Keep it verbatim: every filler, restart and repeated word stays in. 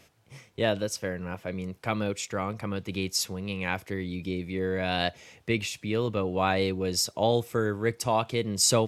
Yeah, that's fair enough. I mean, come out strong, come out the gate swinging after you gave your uh, big spiel about why it was all for Rick Tocchet and so